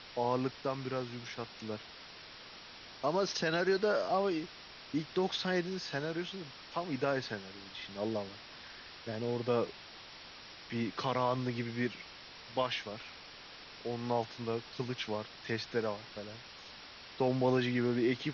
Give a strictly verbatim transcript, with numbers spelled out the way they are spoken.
ağırlıktan biraz yumuşattılar. Ama senaryoda ama ilk doksan yedinin senaryosu tam ideal senaryo şimdi Allah var. Yani orada bir Karahanlı gibi bir baş var. Onun altında kılıç var, testere var falan. Dombalacı gibi bir ekip